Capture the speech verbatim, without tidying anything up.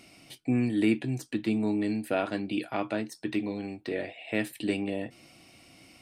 Lebensbedingungen waren die Arbeitsbedingungen der Häftlinge.